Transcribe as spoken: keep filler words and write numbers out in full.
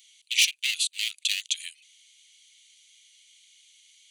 You should best not talk to him.